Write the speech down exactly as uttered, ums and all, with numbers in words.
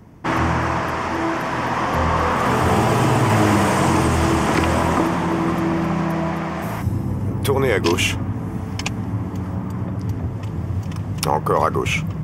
Tournez à gauche. Encore à gauche.